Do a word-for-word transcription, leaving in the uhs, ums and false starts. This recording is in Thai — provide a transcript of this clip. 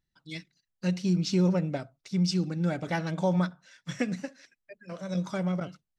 เงี้ยแล้วทีมชิวมันแบบทีมชิวมันหน่วยประกันสังคมอ่ะมันมันเอาการสังคมมาแบบ